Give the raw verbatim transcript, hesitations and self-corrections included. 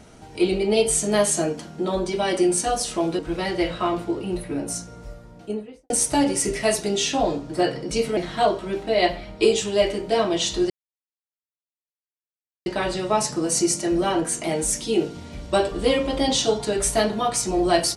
Eliminate senescent, non-dividing cells from to prevent their harmful influence. In recent studies, it has been shown that different help repair age-related damage to the cardiovascular system, lungs and skin, but their potential to extend maximum lifespan